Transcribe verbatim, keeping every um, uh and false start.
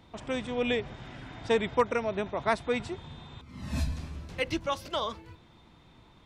नष्ट होइछि बोली से रिपोर्ट रे मध्यम प्रकाश पाइछि। एठी प्रश्न